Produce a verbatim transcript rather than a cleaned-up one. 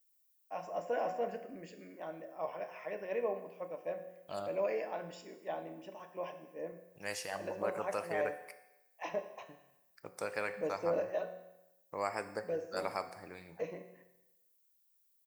أص أصل أصلًا مش هت مش يعني أو حاجا حاجات غريبة ومضحكة فاهم، اه فاللي هو إيه أنا مش يعني مش هاضحك لوحدي فاهم، ماشي يا عم، لازم والله الناس كتر تضحك معايا. خيرك. كتر خيرك بس هو بصراحة. يعني الواحد باكت بس بقاله حبة حلوين.